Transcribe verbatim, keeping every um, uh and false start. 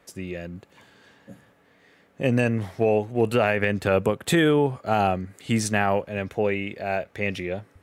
the end. And then we'll we'll dive into book two. Um, he's now an employee at Pangea.